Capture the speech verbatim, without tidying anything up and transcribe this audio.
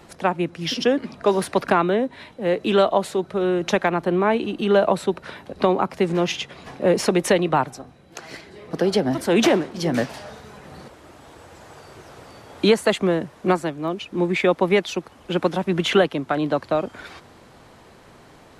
w trawie piszczy, kogo spotkamy, ile osób czeka na ten maj i ile osób tą aktywność sobie ceni bardzo. No to idziemy. No co, idziemy? Idziemy. Jesteśmy na zewnątrz. Mówi się o powietrzu, że potrafi być lekiem, pani doktor.